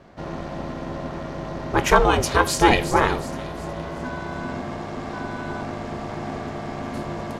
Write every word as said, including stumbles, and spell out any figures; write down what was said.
My tram lines have stayed round.